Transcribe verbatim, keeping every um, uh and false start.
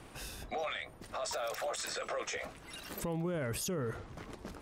Warning. Hostile forces approaching. From where, sir?